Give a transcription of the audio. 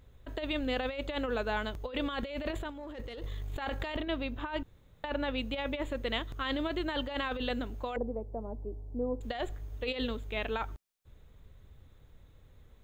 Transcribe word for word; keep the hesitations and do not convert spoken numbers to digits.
കർത്തവ്യം നിറവേറ്റാനുള്ളതാണ്. ഒരു മതേതര സമൂഹത്തിൽ സർക്കാരിന് വിഭാഗീകരണ വിദ്യാഭ്യാസത്തിന് അനുമതി നൽകാനാവില്ലെന്നും കോടതി വ്യക്തമാക്കി. News desk, real news Kerala.